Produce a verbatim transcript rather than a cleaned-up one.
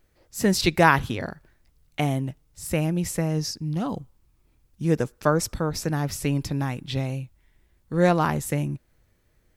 since you got here? And Sammy says, no, you're the first person I've seen tonight, Jay. Realizing